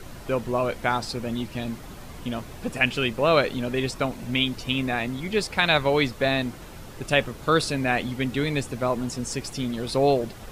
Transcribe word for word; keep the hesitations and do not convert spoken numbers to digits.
they'll blow it faster than you can, you know, potentially blow it. You know, they just don't maintain that. And you just kind of have always been the type of person that you've been doing this development since sixteen years old.